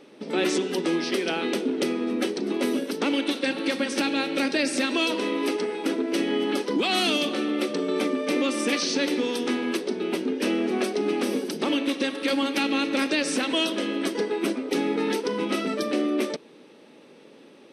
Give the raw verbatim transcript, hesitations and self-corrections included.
faz o mundo girar. Há muito tempo que eu pensava atrás desse amor. Oh, você chegou. Há muito tempo que eu andava atrás desse amor.